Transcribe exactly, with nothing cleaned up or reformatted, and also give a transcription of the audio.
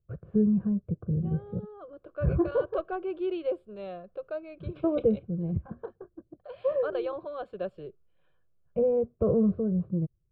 普通に入ってくるんですよ。まあ、トカゲかトカゲギリですね。トカゲギリ。そうですね。まだよんほん足だし。えーっとうんそうですね。